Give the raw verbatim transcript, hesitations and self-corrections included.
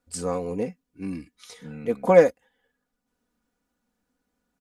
図案をね。うん。で、これ